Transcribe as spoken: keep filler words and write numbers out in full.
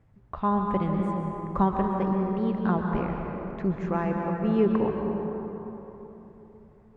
Confidence, confidence that you need out there to drive a vehicle.